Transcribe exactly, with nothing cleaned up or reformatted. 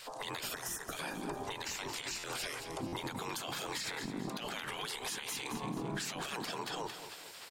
您的粉丝团、您的身体设置、您的工作方式，都会如影随形，手汗疼痛。